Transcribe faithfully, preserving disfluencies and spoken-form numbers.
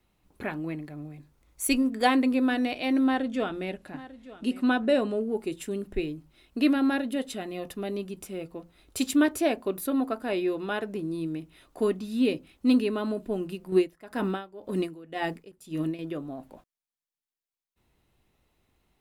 prang'wen gang'wen. Sigand ngimane en mar Jo-Amerka, gik mabeyo mowuok e chuny piny, ngima mar jochan e ot manigi teko, tich matek kod somo kaka yo mar dhi nyime, kod yie ni ngima mopong' gi gweth kaka mago onego odag e tiyo ne jomoko.